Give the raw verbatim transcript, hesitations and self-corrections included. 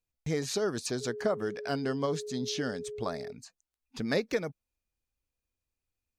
His services are covered under most insurance plans. To make an appointment,